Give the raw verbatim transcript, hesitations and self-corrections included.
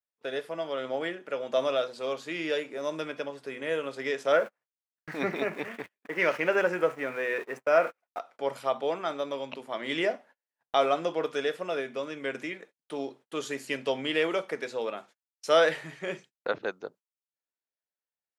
teléfono, con el móvil, preguntándole al asesor, sí, hay, ¿dónde metemos este dinero? No sé qué, ¿sabes? Es que imagínate la situación de estar por Japón andando con tu familia, hablando por teléfono de dónde invertir tu, tus seiscientos mil euros que te sobran, ¿sabes? Perfecto.